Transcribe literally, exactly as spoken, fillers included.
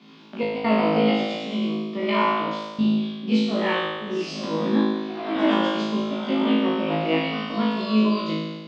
Che avevo creato sti ristoranti con tutte le nostre disposizioni, proprio materiale informativo,